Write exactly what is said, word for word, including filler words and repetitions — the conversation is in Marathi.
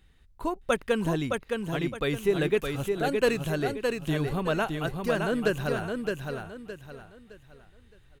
खूप पटकन झाली पटकन आणि पैसे लगेच हस्तांतरित झाले. तेव्हा मला अत्यानंद झाला.